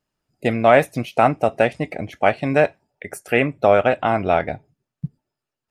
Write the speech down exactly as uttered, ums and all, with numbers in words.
Dem neuesten Stand der Technik entsprechende, extrem teure Anlage.